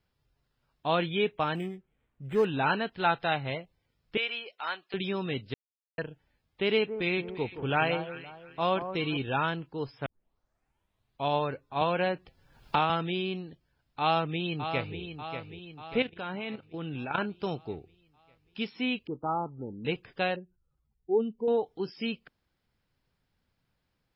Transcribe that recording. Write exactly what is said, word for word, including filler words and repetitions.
और ये पानी जो लानत लाता है तेरी आंतड़ियों में जर तेरे पेट को फुलाए और तेरी रान को सड़। और औरत आमीन आमीन कहे। फिर काहिन उन लानतों को किसी किताब में लिखकर उनको उसी